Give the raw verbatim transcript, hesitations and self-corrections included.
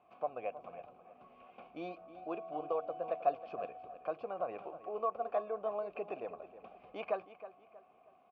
ഇപ്പം കേട്ട ഈ ഒരു പൂന്തോട്ടത്തിന്റെ കൽച്ചുമര് കൽച്ചുമര് എന്നറിയാം. പൂന്തോട്ടത്തിന്റെ കല്ലുകൊണ്ട് നമ്മൾ കേട്ടില്ലേ നമ്മൾ ഈ കൽ